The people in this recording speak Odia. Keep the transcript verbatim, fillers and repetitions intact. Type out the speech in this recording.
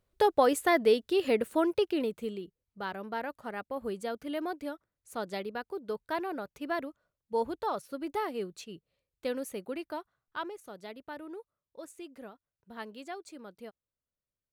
ତ ପଇସା ଦେଇକି ହେଡ଼ଫୋନଟି କିଣିଥିଲି, ବାରମ୍ବାର ଖରାପ ହୋଇଯାଉଥିଲେ ମଧ୍ୟ ସଜାଡ଼ିବାକୁ ଦୋକାନ ନଥିବାରୁ ବହୁତ ଅସୁବିଧା ହେଉଛି, ତେଣୁ ସେଗୁଡ଼ିକ ଆମେ ସଜାଡ଼ି ପାରୁନୁ ଓ ଶୀଘ୍ର ଭାଙ୍ଗି ଯାଉଛି ମଧ୍ୟ।